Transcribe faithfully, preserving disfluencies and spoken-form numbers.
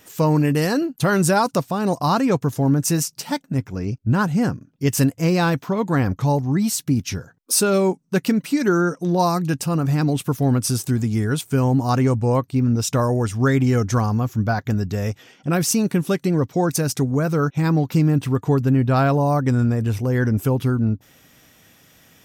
Phone it in? Turns out the final audio performance is technically not him. It's an A I program called Respeecher. So the computer logged a ton of Hamill's performances through the years, film, audiobook, even the Star Wars radio drama from back in the day. And I've seen conflicting reports as to whether Hamill came in to record the new dialogue and then they just layered and filtered and...